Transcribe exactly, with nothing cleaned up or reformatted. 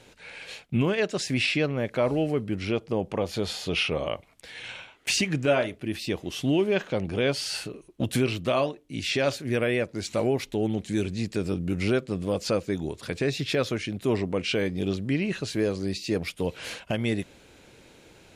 Но это священная корова бюджетного процесса США. Всегда и при всех условиях Конгресс утверждал, и сейчас вероятность того, что он утвердит этот бюджет на двадцатый год. Хотя сейчас очень тоже большая неразбериха, связанная с тем, что Америка